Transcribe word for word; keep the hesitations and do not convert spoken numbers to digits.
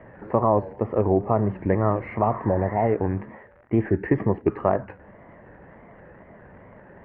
voraus, dass Europa nicht länger Schwarzmalerei und Defätismus betreibt.